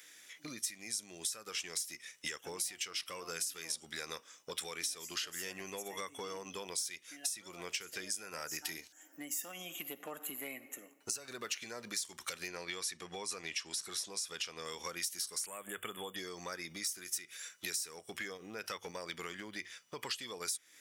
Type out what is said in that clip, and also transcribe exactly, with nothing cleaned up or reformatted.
ili cinizmu u sadašnjosti, iako osjećaš kao da je sve izgubljeno. Otvori se oduševljenju novoga koje on donosi, sigurno će te iznenaditi. Zagrebački nadbiskup kardinal Josip Bozanić uskrsno svečano euharistijsko slavlje predvodio je u Mariji Bistrici, gdje se okupio ne tako mali broj ljudi, no poštivale su